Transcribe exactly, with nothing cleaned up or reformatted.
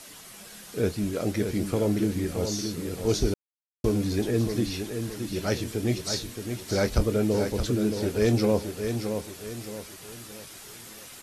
die Angeblichen wie aus Russland, die sind endlich, die reichen für nichts. Vielleicht haben wir dann noch ein paar zusätzliche Ranger.